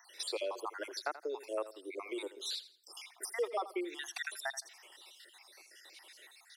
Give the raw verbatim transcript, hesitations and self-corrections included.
So, as an example, of the human beings. Still not being